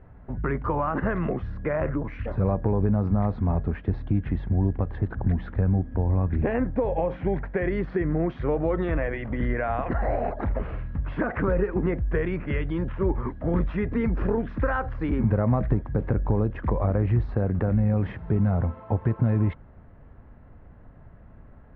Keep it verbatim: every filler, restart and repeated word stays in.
komplikované mužské duše. Celá polovina z nás má to štěstí či smůlu patřit k mužskému pohlaví. Tento osud, který si muž svobodně nevybírá, však vede u některých jedinců k určitým frustracím. Dramatik Petr Kolečko a režisér Daniel Špinar opět na jevišti